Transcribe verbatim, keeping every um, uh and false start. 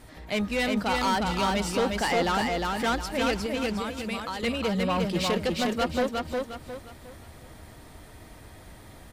MQM का आज यौम शोक का ऐलान। फ्रांस में यकजहती मार्च में आलमी रहनुमाओं की शिरकत।